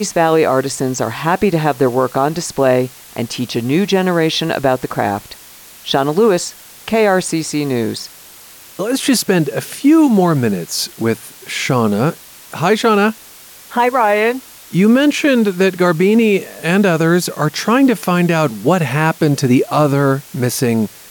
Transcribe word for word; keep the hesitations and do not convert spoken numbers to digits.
Peace Valley artisans are happy to have their work on display and teach a new generation about the craft. Shauna Lewis, K R C C News. Let's just spend a few more minutes with Shauna. Hi, Shauna. Hi, Ryan. You mentioned that Garbini and others are trying to find out what happened to the other missing